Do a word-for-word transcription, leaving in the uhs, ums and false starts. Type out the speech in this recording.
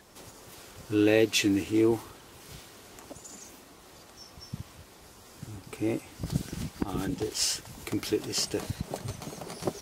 ledge in the hill. Okay, and it's completely stiff.